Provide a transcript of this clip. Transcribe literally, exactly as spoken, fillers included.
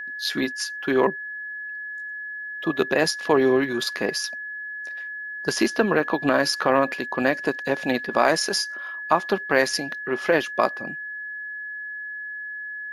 suits to your to the best for your use case. The system recognizes currently connected F N I devices after pressing refresh button.